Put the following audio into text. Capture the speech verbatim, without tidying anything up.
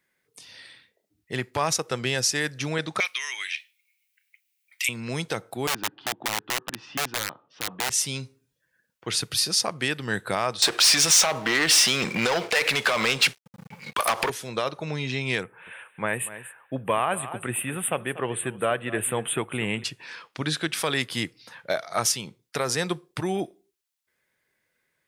ele passa também a ser de um educador hoje. Tem muita coisa que o corretor precisa saber, sim. Você precisa saber do mercado, você precisa saber, sim, não tecnicamente aprofundado como um engenheiro, mas, mas o básico precisa saber para você dar a direção para o seu cliente. Por isso que eu te falei que, assim, trazendo para o